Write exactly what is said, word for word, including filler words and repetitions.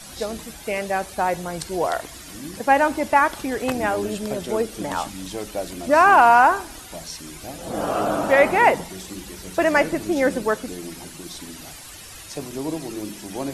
don't just stand outside my door. If I don't get back to your email, leave me a voicemail. Duh! Very good. But in my fifteen years of work,